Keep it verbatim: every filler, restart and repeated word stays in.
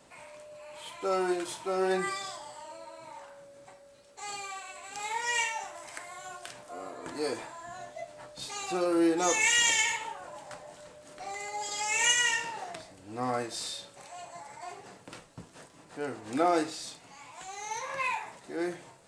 Stirring, stirring. Uh, yeah. Stirring up. Nice. Very nice. Okay.